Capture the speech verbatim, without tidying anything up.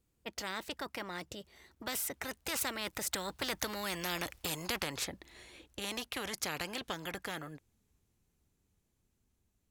ട്രാഫിക്കൊക്കെ മാറ്റി ബസ് കൃത്യസമയത്ത് സ്റ്റോപ്പിലെത്തുമോ എന്നാണ് എൻ്റെ ടെൻഷൻ. എനിക്കൊരു ചടങ്ങിൽ പങ്കെടുക്കാനുണ്ട്.